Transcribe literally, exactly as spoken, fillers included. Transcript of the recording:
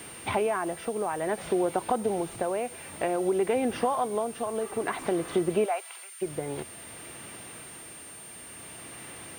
الحقيقه على شغله على نفسه وتقدم مستواه، واللي جاي ان شاء الله ان شاء الله يكون احسن لتريزيجيه، لعيب كبير جدا.